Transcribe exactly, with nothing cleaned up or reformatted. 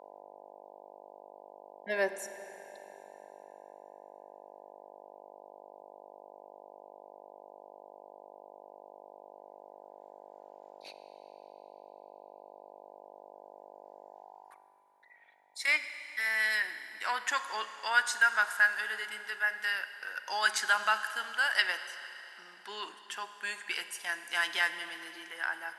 Evet. Şey, eee, o çok o o açıdan bak sen öyle dediğinde ben de, eee, o açıdan baktığımda evet, ımm, bu çok büyük bir etken, yani gelmemeleriyle alakalı.